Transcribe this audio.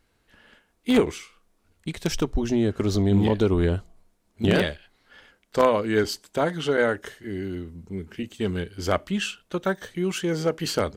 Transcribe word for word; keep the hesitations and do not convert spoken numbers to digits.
I już. I ktoś to później, jak rozumiem, nie. moderuje. Nie? Nie. To jest tak, że jak klikniemy zapisz, to tak już jest zapisane.